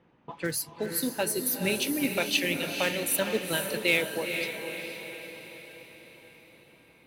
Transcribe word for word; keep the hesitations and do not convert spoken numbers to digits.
Motors also has its major manufacturing and final assembly plant at the airport.